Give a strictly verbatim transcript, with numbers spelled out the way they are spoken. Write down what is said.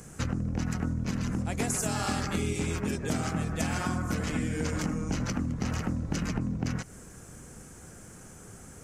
I guess I need to dumb it down for you.